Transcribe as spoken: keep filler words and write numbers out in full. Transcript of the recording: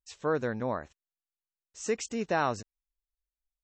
further north. sixty thousand